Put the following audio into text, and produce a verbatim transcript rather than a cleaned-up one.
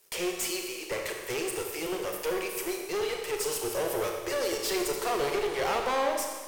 K T V that conveys the feeling of thirty-three million pixels with over a billion shades of color hitting your eyeballs?